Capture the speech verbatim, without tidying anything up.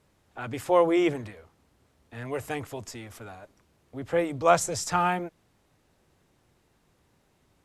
uh, before we even do. And we're thankful to you for that. We pray you bless this time.